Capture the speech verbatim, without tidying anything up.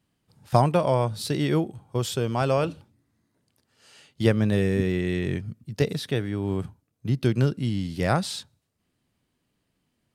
Founder og C E O hos uh, MyLoyal. Jamen, øh, i dag skal vi jo lige dykke ned i jeres